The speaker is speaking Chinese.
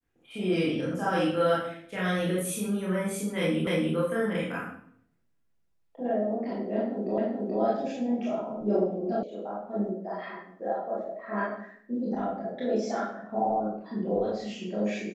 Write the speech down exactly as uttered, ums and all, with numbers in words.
去营造一个这样一个亲密温馨的一个一个氛围吧。对，我感觉很多很多就是那种有毒的，就包括你的孩子或者他遇到的对象，然后很多其实都是